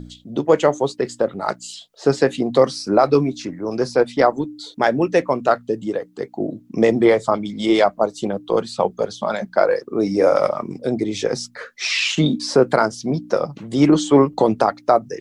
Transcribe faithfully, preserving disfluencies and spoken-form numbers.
după ce au fost externați, să se fi întors la domiciliu, unde să fie avut mai multe contacte directe cu membrii ai familiei, aparținători sau persoane care îi uh, îngrijesc și să transmită virusul contactat de